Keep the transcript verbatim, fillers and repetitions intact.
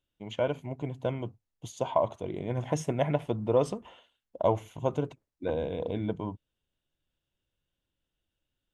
مش عارف، ممكن نهتم بالصحة أكتر. يعني أنا بحس إن إحنا في الدراسة أو في فترة اللي